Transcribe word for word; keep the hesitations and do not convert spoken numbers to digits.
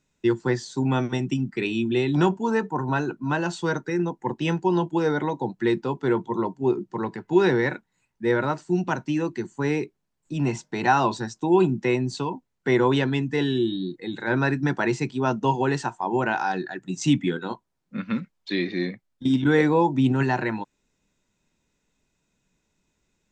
partido fue sumamente increíble. No pude, por mal, mala suerte, no, por tiempo no pude verlo completo, pero por lo, pu- por lo que pude ver, de verdad fue un partido que fue inesperado, o sea, estuvo intenso, pero obviamente el, el Real Madrid me parece que iba dos goles a favor a- al, al principio, ¿no? Ujú, sí, sí. Y luego vino la remontada